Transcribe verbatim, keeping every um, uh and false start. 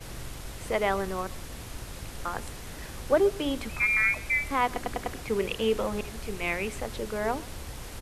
said Eleanor. Would it be too hard to enable him to marry such a girl?